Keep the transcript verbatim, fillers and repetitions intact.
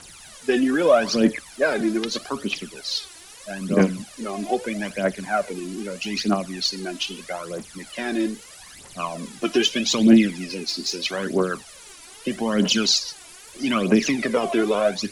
then you realize, like, yeah, I mean, there was a purpose for this. And, um, yeah. you know, I'm hoping that that can happen. And, you know, Jason obviously mentioned a guy like Nick Cannon. Um, but there's been so many of these instances, right, where people are just, you know, they think about their lives, they